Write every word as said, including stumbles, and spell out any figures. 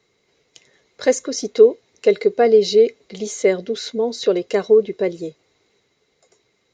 Presque aussitôt, quelques pas légers glissèrent doucement sur les carreaux du palier.